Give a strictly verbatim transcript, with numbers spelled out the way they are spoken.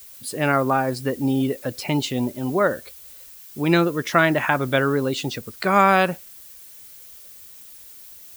in our lives that need attention and work. We know that we're trying to have a better relationship with God.